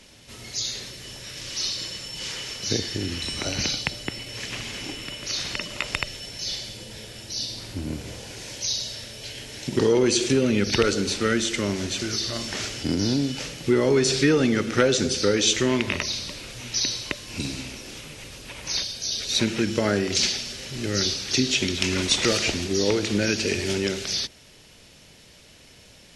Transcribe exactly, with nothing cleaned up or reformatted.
We're always feeling your presence very strongly, Srila Prabhupada. Mm-hmm. We're always feeling your presence very strongly. Simply by your teachings and your instructions, we're always meditating on your